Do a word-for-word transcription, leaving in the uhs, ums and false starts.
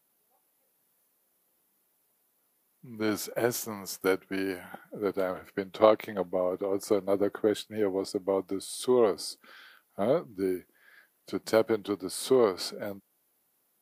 this essence that we that I have been talking about. Also, another question here was about the source, huh? the to tap into the source, and